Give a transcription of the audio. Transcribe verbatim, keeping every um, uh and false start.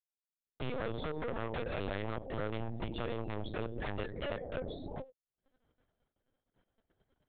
He also commanded a line of running featuring himself and his characters.